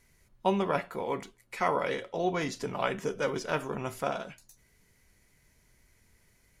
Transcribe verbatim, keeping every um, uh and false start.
On the record, Carey always denied that there was ever an affair.